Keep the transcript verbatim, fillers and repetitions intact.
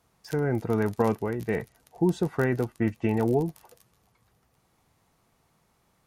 Dentro de Broadway de "Who's Afraid of Virginia Woolf?